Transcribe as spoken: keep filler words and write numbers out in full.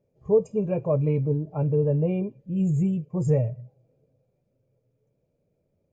fourteen record label under the name Easy Poser.